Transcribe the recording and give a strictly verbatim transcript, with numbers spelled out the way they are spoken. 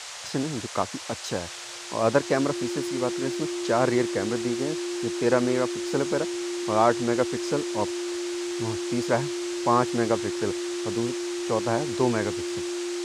से नहीं जो काफ़ी अच्छा है। और अदर कैमरा फीचर्स की बात करें इसमें चार रियर कैमरे दिए गए हैं, जो तेरह मेगा पिक्सल पर और आठ मेगा पिक्सल और तीसरा है पाँच मेगा पिक्सल और दूसरा चौथा है दो मेगा पिक्सल।